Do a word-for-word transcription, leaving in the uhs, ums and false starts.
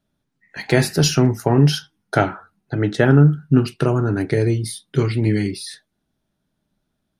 Aquestes són fonts que, de mitjana, no es troben en aquells dos nivells.